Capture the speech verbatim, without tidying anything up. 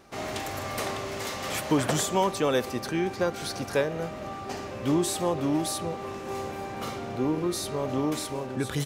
Tu poses doucement, tu enlèves tes trucs, là, tout ce qui traîne. Doucement, doucement. Doucement, doucement, doucement. Le